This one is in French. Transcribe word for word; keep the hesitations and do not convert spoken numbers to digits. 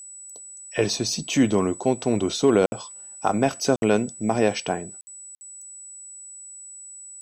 Elle se situe dans le canton de Soleure, à Merzerlen-Mariastein.